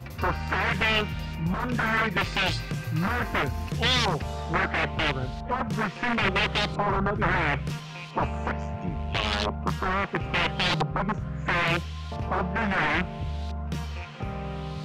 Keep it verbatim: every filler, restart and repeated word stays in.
So Friday, Monday, this is Murphy. Oh, workout program. Every single workout program that you have. So sixty-five percent is by far the biggest sale of the year.